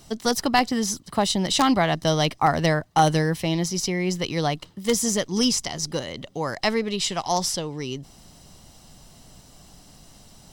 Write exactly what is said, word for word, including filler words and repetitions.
let's go back to this question that Sean brought up, though. Like, are there other fantasy series that you're like, this is at least as good, or everybody should also read?